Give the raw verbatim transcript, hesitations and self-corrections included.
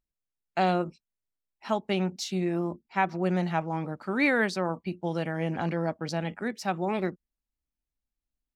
of helping to have women have longer careers or people that are in underrepresented groups have longer